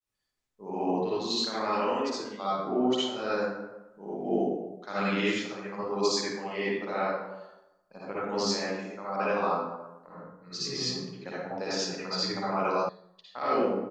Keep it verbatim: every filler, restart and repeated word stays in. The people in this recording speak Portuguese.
ou todos os camarões, você tem lagosta, ou caranguejo também, quando você põe ele para é, cozinhar, ele fica amarelado. Não sei se o que acontece ali, mas fica amarelado. Ah, o